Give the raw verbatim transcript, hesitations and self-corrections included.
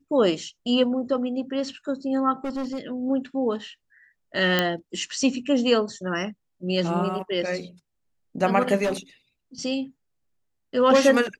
Depois ia muito ao mini preço porque eu tinha lá coisas muito boas, ah, específicas deles, não é? Mesmo Ah, mini preços. ok. Da marca Agora, deles. sim, eu acho Pois, que mas